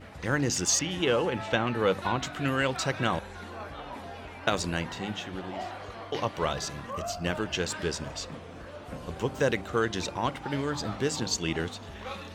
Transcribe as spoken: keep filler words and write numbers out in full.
Erin is the C E O and founder of Entrepreneurial Technology. twenty nineteen, she released Uprising, It's Never Just Business, a book that encourages entrepreneurs and business leaders